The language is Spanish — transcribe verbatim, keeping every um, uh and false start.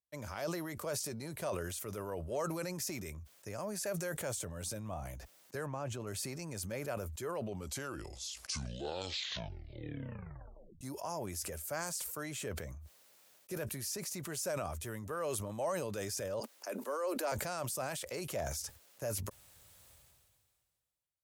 Highly requested new colors for their award-winning seating, they always have their customers in mind. Their modular seating is made out of durable materials to last. You always get fast, free shipping. Get up to sixty percent off during Burrow's Memorial Day sale at burrow dot com slash A cast. That's